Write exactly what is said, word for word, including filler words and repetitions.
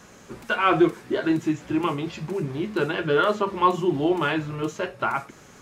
E além de ser extremamente bonita, né, velho? Olha só como azulou mais o meu setup.